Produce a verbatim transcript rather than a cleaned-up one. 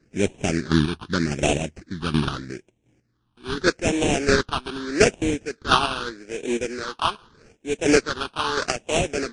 የወሳኝ አምልክ በማራራት ይጀምራሉ። የኢትዮጵያና የአሜሪካ ግንኙነት የኢትዮጵያ ሕዝብ እንደሚያውቀው የተመሰረተው አስተዋይ